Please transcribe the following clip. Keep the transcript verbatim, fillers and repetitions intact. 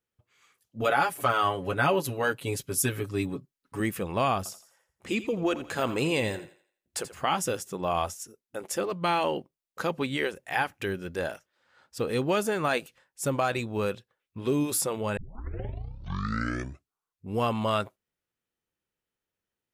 what I found when I was working specifically with grief and loss, people wouldn't come in to process the loss until about a couple years after the death. So it wasn't like somebody would lose someone one month